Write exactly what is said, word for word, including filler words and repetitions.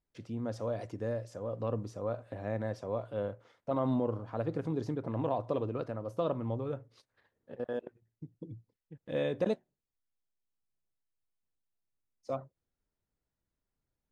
شتيمه، سواء اعتداء، سواء ضرب، سواء اهانه، سواء آه، تنمر. على فكره في مدرسين بيتنمروا على الطلبه دلوقتي، انا بستغرب من الموضوع ده. آه، آه، تالت. صح.